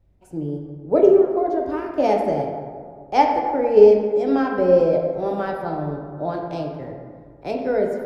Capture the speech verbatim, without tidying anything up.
Ask me, where do you record your podcast at? At the crib, in my bed, on my phone, on Anchor. Anchor is